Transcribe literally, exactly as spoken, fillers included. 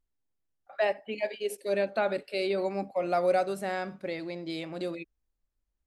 Vabbè, ti capisco in realtà perché io comunque ho lavorato sempre, quindi motivo per